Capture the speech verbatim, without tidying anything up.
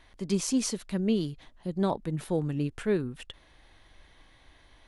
The decease of Camille had not been formally proved.